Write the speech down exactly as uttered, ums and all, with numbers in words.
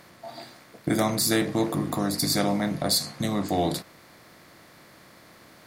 The Domesday Book records the settlement as "New Revolt".